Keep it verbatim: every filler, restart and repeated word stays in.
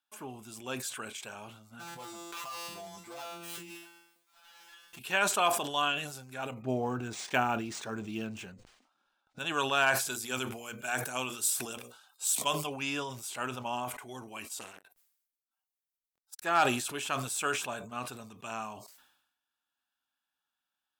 with his legs stretched out, and that wasn't possible in the driver's seat. He cast off the lines and got aboard as Scotty started the engine. Then he relaxed as the other boy backed out of the slip, spun the wheel, and started them off toward Whiteside. Scotty switched on the searchlight mounted on the bow.